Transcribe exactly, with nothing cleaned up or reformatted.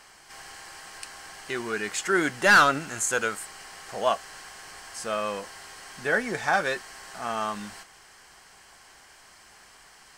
it would extrude down instead of pull up. So there you have it. Um,